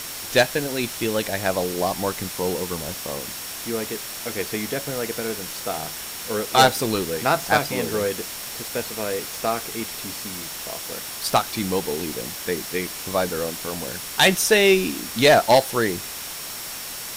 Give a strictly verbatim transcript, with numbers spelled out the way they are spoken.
definitely feel like I have a lot more control over my phone. You like it? Okay, so you definitely like it better than stock. Or like, absolutely. Not stock absolutely. Android, to specify stock H T C software. Stock T-Mobile even. They, they provide their own firmware. I'd say, yeah, all three.